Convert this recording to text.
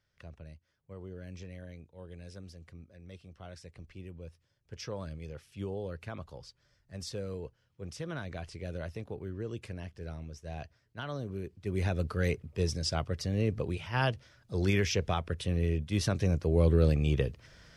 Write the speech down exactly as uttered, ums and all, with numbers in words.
company where we were engineering organisms and, com- and making products that competed with petroleum, either fuel or chemicals. And so when Tim and I got together, I think what we really connected on was that not only did we have a great business opportunity, but we had a leadership opportunity to do something that the world really needed.